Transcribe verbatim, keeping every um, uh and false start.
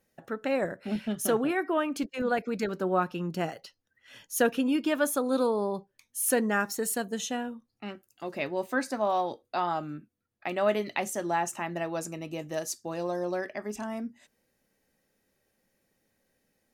prepare. So we are going to do like we did with The Walking Dead. So can you give us a little synopsis of the show? Okay. Well, first of all, um, I know I didn't, I said last time that I wasn't going to give the spoiler alert every time.